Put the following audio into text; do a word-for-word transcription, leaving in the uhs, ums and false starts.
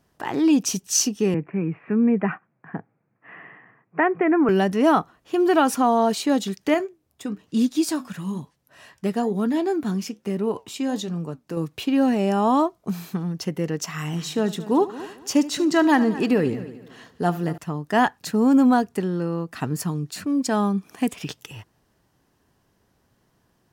빨리 지치게 돼 있습니다. 딴 때는 몰라도요, 힘들어서 쉬어줄 땐 좀 이기적으로 내가 원하는 방식대로 쉬어주는 것도 필요해요. 제대로 잘 쉬어주고 재충전하는 일요일. 러브레터가 좋은 음악들로 감성 충전해드릴게요.